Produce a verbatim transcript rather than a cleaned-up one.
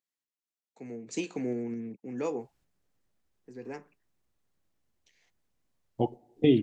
Como, sí, como un, un lobo, es verdad. Ok,